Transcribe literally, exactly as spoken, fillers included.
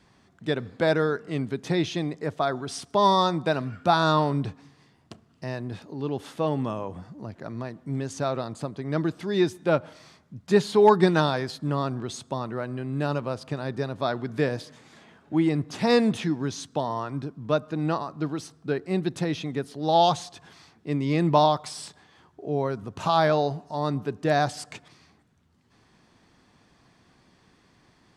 get a better invitation. If I respond, then I'm bound, and a little FOMO, like I might miss out on something. Number three is the disorganized non-responder. I know none of us can identify with this. We intend to respond, but the, not, the, the invitation gets lost in the inbox or the pile on the desk.